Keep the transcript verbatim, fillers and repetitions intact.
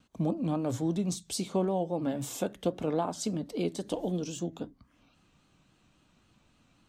Ik moet naar een voedingspsycholoog om mijn fucked-up relatie met eten te onderzoeken.